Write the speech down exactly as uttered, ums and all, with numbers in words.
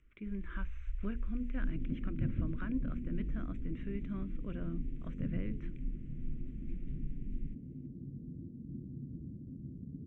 diesen Hass. Woher kommt der eigentlich? Kommt der vom Rand, aus der Mitte, aus den Feuilletons oder aus der Welt?